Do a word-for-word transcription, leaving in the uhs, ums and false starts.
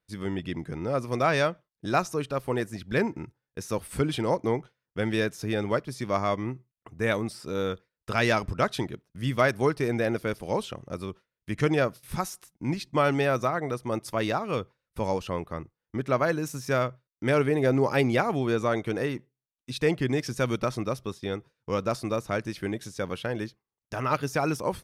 die wir mir geben können. Ne? Also von daher, lasst euch davon jetzt nicht blenden. Ist doch völlig in Ordnung, wenn wir jetzt hier einen Wide Receiver haben, der uns äh, drei Jahre Production gibt. Wie weit wollt ihr in der N F L vorausschauen? Also wir können ja fast nicht mal mehr sagen, dass man zwei Jahre vorausschauen kann. Mittlerweile ist es ja mehr oder weniger nur ein Jahr, wo wir sagen können, ey, ich denke, nächstes Jahr wird das und das passieren oder das und das halte ich für nächstes Jahr wahrscheinlich. Danach ist ja alles offen.